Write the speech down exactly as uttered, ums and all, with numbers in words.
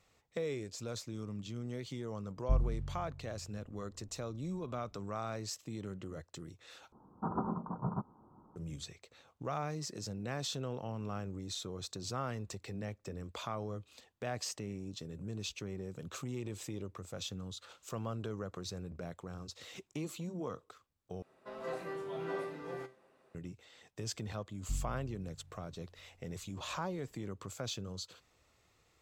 Hey, it's Leslie Odom Junior here on the Broadway Podcast Network to tell you about the Rise Theater Directory. Music. Rise is a national online resource designed to connect and empower backstage and administrative and creative theater professionals from underrepresented backgrounds. If you work or this can help you find your next project, and if you hire theater professionals,